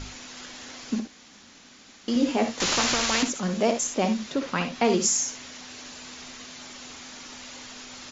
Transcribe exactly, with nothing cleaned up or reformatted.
We have to compromise on that stand to find Alice.